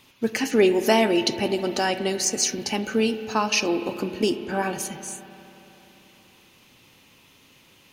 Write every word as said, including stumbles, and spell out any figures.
Recovery will vary depending on diagnosis from temporary, partial or complete paralysis.